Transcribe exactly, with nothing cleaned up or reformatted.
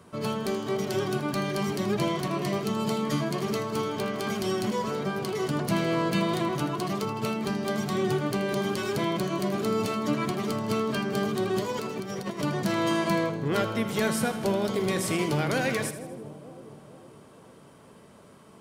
Να την πιάσα από τη μέση μαράγια